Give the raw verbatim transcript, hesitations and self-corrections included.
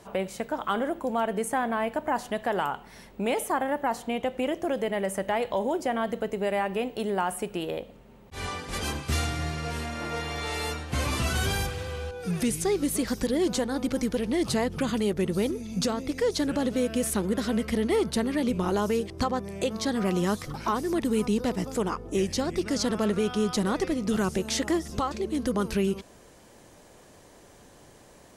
අපේක්ෂක අනුර කුමාර දිසානායක ප්‍රශ්න කළා. මේ සරල ප්‍රශ්නයට පිළිතුරු දෙන ලෙසටයි ඔහු ජනාධිපතිවරයාගෙන් ඉල්ලා සිටියේ. විස්සයි විසි හතර ජනාධිපතිවරණ ජයග්‍රහණය වෙනුවෙන් ජාතික ජනබලවේගයේ සංවිධානය කරන ජනරැලි මාලාවේ තවත් එක් ජනරැලියක් ආනමඩුවේදී පැවැත්වුණා. ඒ ජාතික ජනබලවේගයේ ජනාධිපති ධුරාපේක්ෂක පාර්ලිමේන්තු මන්ත්‍රී